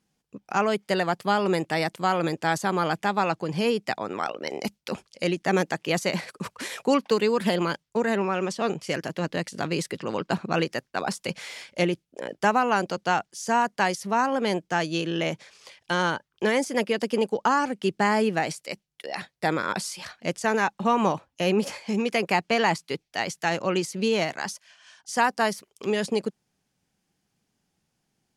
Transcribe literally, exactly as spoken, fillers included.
aloittelevat valmentajat valmentaa samalla tavalla kuin heitä on valmennettu. Eli tämän takia se kulttuuri urheilumaailmassa on sieltä tuhatyhdeksänsataaviisikymmentäluvulta valitettavasti. Eli tavallaan tota, saataisiin valmentajille, ää, no ensinnäkin jotakin niin kuin arkipäiväistettyä tämä asia. Että sana homo ei mitenkään pelästyttäisi tai olisi vieras. Saataisiin myös niin kuin